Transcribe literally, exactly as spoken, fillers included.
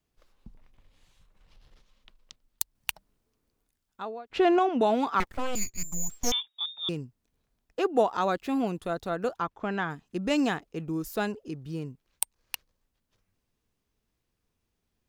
Awotwe no mbɔ ho akron eduoson ebien. Ibo awotwe ho ntoatoado akron a ebenya eduoson ebien.